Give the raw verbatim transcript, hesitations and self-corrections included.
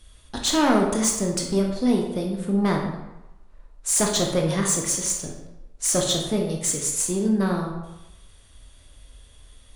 A child destined to be a plaything for men. Such a thing has existed. Such a thing exists even now.